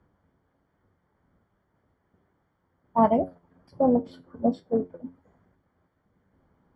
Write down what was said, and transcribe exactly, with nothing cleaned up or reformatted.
अरे इसको मुश्किल मुश्किल